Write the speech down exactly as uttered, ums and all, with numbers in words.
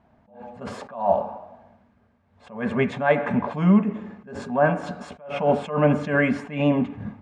the skull. So as we tonight conclude this Lent special sermon series themed